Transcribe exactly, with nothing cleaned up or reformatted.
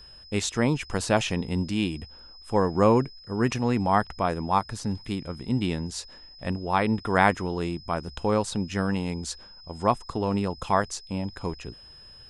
A strange procession indeed, for a road originally marked by the moccasin feet of Indians and widened gradually by the toilsome journeyings of rough colonial carts and coaches.